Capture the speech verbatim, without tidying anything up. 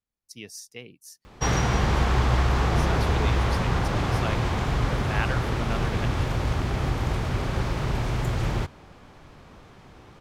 estates. So that's really interesting. It's almost like matter from another dimension.